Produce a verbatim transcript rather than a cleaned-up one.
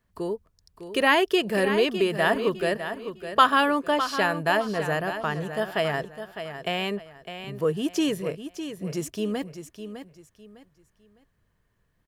کو کرائے کے گھر میں بیدار ہو کر پہاڑوں کا شاندار نظارہ پانے کا خیال عین وہی چیز ہے جس کی میں